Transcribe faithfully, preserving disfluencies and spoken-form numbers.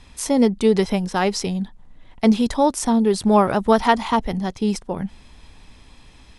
Synod do the things I've seen, and he told Saunders more of what had happened at Eastbourne.